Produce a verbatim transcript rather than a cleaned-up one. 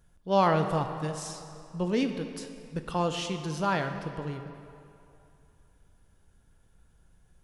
Laura thought this, believed it, because she desired to believe it.